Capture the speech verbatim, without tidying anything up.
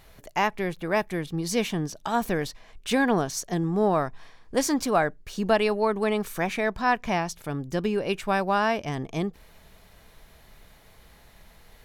Actors, directors, musicians, authors, journalists, and more. Listen to our Peabody Award-winning Fresh Air podcast from W H Y Y and N.